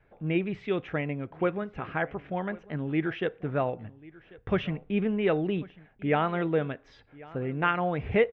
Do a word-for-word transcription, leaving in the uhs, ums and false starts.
Navy SEAL training equivalent to high performance and leadership development, pushing even the elite beyond their limits so they not only hit